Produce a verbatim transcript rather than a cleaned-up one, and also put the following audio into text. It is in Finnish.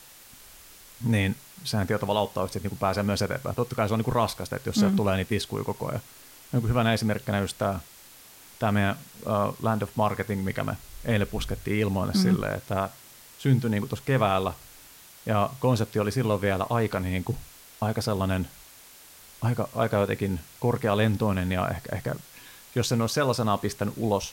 niin sehän tietyllä tavalla auttaa, että niin pääsee myös eteenpäin. Totta kai se on niin kuin raskasta, että jos mm. se tulee niitä iskuja koko ajan. Niin hyvänä esimerkkinä just tämä, tämä meidän uh, Land of Marketing, mikä me eilen puskettiin ilmoille mm. silleen, että tämä syntyi niin kuin tuossa keväällä, ja konsepti oli silloin vielä aika, niin kuin, aika sellainen, aika, aika jotenkin korkealentoinen, ja ehkä, ehkä jos sen olisi sellaisenaan pistänyt ulos